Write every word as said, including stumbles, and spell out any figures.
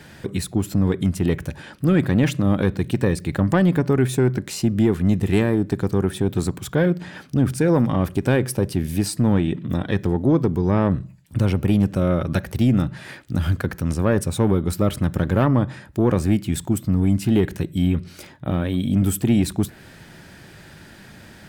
искусственного интеллекта. Ну и, конечно, это китайские компании, которые все это к себе внедряют и которые все это запускают. Ну и в целом в Китае, кстати, весной этого года была даже принята доктрина, как это называется, особая государственная программа по развитию искусственного интеллекта и, и индустрии искусственного